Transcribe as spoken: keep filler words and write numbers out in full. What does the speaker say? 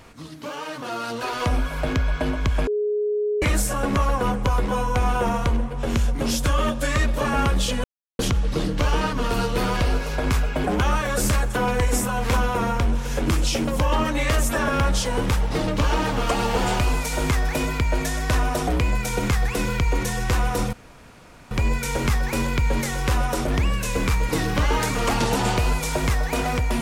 Goodbye, my love. И сломала пополам. Ну что ты плачешь? Goodbye, my love. Знаю, все твои слова ничего не значат. Goodbye, my love.